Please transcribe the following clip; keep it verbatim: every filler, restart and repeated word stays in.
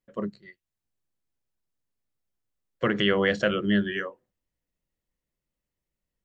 porque, porque yo voy a estar durmiendo y yo.